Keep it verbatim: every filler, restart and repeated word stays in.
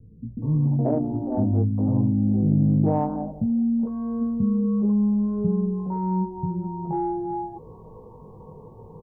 never told me why.